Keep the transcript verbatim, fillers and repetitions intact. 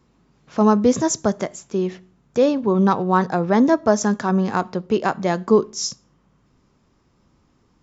From a business perspective, they will not want a random person coming up to pick up their goods.